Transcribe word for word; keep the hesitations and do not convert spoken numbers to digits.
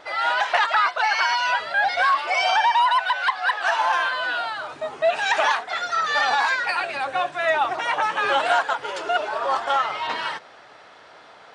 看到脸了，告飞哦！